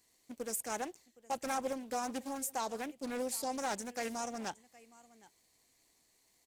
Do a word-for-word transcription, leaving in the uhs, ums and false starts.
പുരസ്കാരം പത്തനാപുരം ഗാന്ധിഭവൻ സ്ഥാപകൻ പുനലൂർ സോമരാജന് കൈമാറുമെന്ന്